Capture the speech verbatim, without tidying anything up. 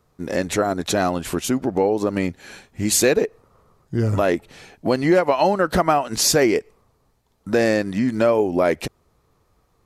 and trying to challenge for Super Bowls. I mean, he said it. Yeah. Like, when you have an owner come out and say it, then you know, like,